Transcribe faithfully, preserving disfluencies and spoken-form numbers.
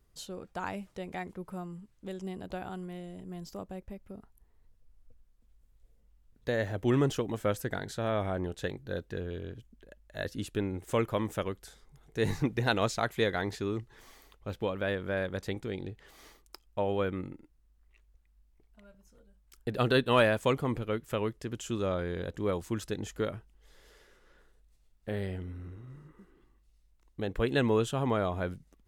så dig, dengang du kom væltende ind ad døren med, med en stor backpack på? Da hr. Buhlmann så mig første gang, så har han jo tænkt, at, øh, at I spænder fuldkommen forrygt. Det, det har han også sagt flere gange siden. Og har spurgt, hvad, hvad, hvad tænkte du egentlig? Og, øhm, og hvad betyder det? Et, og det, når jeg er fuldkommen forrygt, det betyder, øh, at du er jo fuldstændig skør. Øhm, men på en eller anden måde, så har man jo have